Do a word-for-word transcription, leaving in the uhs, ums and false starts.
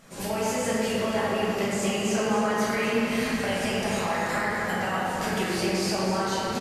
Voices of people that we've been seeing so much on screen, but I think the hard part about producing so much